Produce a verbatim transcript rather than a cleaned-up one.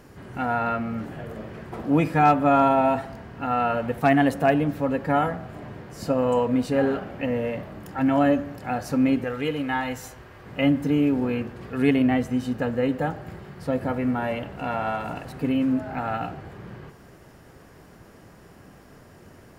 Um, we have uh, uh, the final styling for the car. So Michelle uh, Anoa'i uh, submit a really nice entry with really nice digital data. So I have in my uh, screen uh,